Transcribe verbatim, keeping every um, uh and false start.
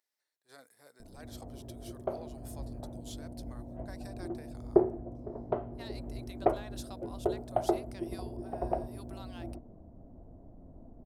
Dus het leiderschap is natuurlijk een soort allesomvattend concept, maar hoe kijk jij daar tegenaan? Ja, ik, ik denk dat leiderschap als lector zeker heel, uh, heel belangrijk is.